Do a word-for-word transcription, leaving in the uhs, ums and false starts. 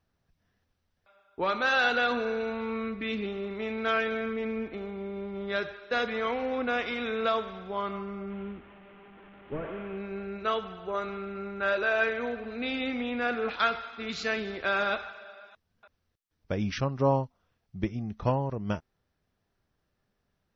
وما لهم به من علم إن يتبعون إلا الظن وإن الظن لا يغني من الحق شيئا. و ایشان را به این کار م...